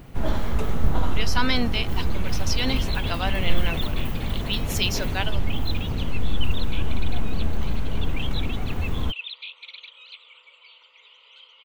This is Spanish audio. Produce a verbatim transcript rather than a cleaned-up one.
Curiosamente, las conversaciones acabaron en un acuerdo. Pete se hizo cargo.